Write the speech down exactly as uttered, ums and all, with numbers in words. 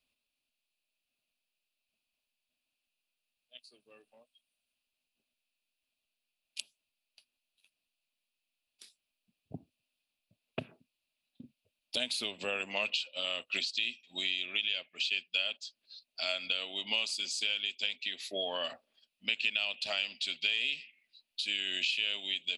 Thank you very much. Thanks so very much, uh, Christy. We really appreciate that. And uh, we most sincerely thank you for making our time today to share with the